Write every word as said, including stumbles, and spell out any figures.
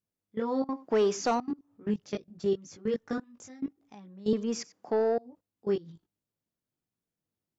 Low Kway Song, Richard James Wilkinson, and Mavis Khoo Oei.